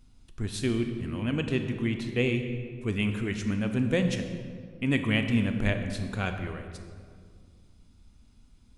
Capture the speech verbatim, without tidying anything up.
pursued in a limited degree today for the encouragement of invention in the granting of patents and copyrights.